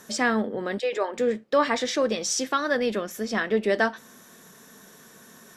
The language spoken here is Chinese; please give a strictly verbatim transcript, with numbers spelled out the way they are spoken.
像我们这种就是都还是受点西方的那种思想，就觉得